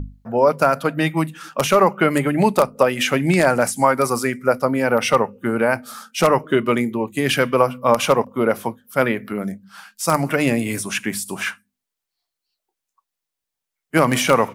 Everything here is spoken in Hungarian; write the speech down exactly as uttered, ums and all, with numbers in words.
Tehát, hogy még úgy a sarokkő még úgy mutatta is, hogy milyen lesz majd az az épület, ami erre a sarokkőre, sarokkőből indul ki, és ebből a, a sarokkőre fog felépülni. Számunkra ilyen Jézus Krisztus. Ő a mi sarok.